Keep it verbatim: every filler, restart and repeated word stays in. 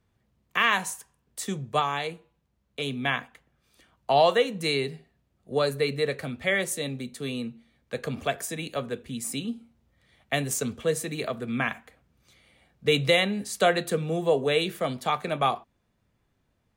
asked to buy a Mac. All they did was they did a comparison between the complexity of the P C and the simplicity of the Mac. They then started to move away from talking about